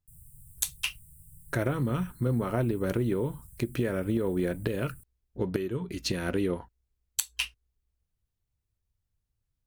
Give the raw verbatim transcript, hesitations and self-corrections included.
Karama me mwaka alip aryo ki pyera aryo wiye adek obedo i ceng aryo.